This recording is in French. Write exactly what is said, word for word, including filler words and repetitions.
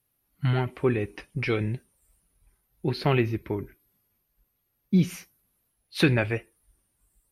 Moins Paulette John , haussant les épaules. — Is ! ce navet !